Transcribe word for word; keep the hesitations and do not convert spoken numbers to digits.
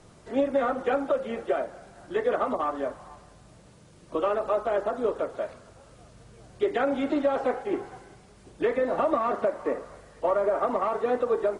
कश्मीर में हम जंग तो जीत जाए लेकिन हम हार जाए। खुदा न खास्ता ऐसा भी हो सकता है कि जंग जीती जा सकती है लेकिन हम हार सकते हैं, और अगर हम हार जाए तो वो जंग